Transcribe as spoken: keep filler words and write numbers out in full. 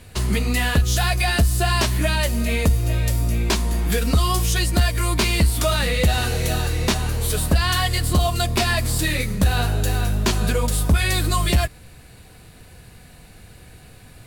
Меня от шага сохранит, вернувшись на круги своя. Все станет словно как всегда, вдруг вспыхнув я.